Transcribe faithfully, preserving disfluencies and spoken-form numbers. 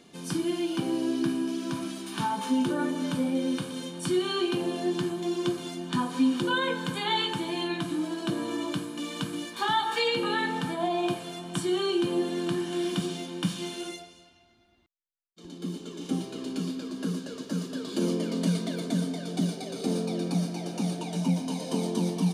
To you, happy birthday. To you, happy birthday, dear Blue. Happy birthday to you.